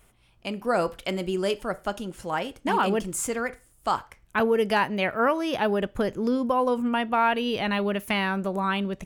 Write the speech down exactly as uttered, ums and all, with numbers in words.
and groped and then be late for a fucking flight? No, you I would consider it fuck. I would have gotten there early. I would have put lube all over my body, and I would have found the line with the